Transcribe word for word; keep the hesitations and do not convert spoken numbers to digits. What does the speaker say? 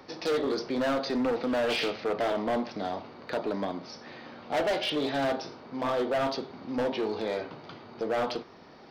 This table has been out in North America for about a month now, a couple of months. I've actually had my router module here, the router